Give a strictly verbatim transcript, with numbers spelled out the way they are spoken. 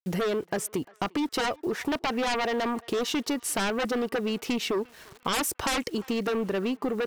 धयन् अस्ति। अपि च उष्णपर्यावरणं केषुचित् सार्वजनिकवीथीषु आस्फाल्ट् इतीदं द्रवीकुर्वत्